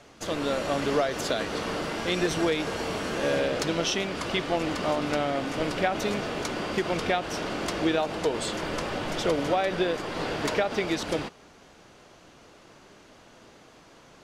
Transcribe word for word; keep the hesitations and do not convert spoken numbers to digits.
On the on the right side. In this way, uh, the machine keep on on uh, on cutting, keep on cut without pause. So while the the cutting is complete.